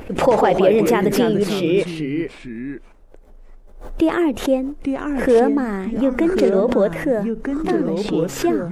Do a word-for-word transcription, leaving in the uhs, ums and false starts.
破坏别人家的金鱼池。第二天，河马又跟着罗伯特到了学校。